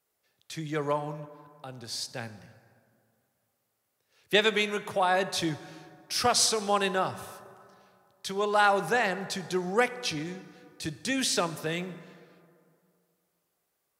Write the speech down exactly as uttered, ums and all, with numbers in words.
to your own understanding. Have you ever been required to trust someone enough to allow them to direct you to do something